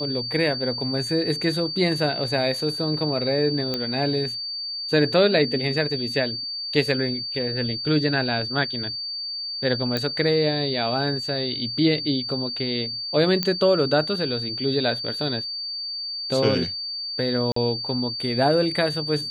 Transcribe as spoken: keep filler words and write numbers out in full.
o lo crea, pero como es, es que eso piensa, o sea, esos son como redes neuronales, sobre todo la inteligencia artificial, que se lo, in- que se lo incluyen a las máquinas. Pero como eso crea y avanza y, y, pie- y como que, obviamente todos los datos se los incluye las personas, todo, Sí. pero como que dado el caso, pues